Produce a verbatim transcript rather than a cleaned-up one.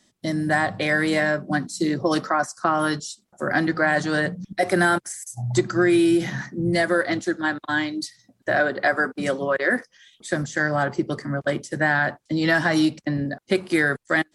in that area, went to Holy Cross College for undergraduate economics degree. Never entered my mind that I would ever be a lawyer. So I'm sure a lot of people can relate to that. And you know how you can pick your friends